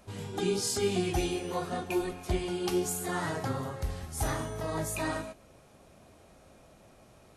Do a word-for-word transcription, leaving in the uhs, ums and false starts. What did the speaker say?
Ishiri Moha Putri Sado Sapo Sapo